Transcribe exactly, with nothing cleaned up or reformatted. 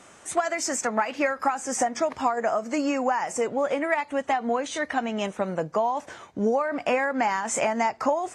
This weather system right here across the central part of the U S It will interact with that moisture coming in from the Gulf, warm air mass, and that cold